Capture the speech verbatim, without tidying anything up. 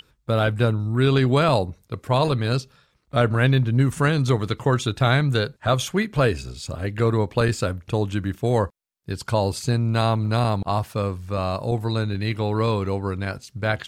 but I've done really well. The problem is I've ran into new friends over the course of time that have sweet places. I go to a place I've told you before. It's called Sin Nam Nam off of uh, Overland and Eagle Road over in that back